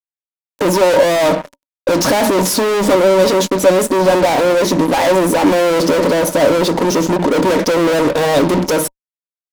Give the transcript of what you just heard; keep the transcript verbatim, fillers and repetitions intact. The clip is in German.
so äh, Treffen zu von irgendwelchen Spezialisten, die dann da irgendwelche Beweise sammeln. Ich denke, dass es da irgendwelche komischen Flugobjekte äh, gibt, das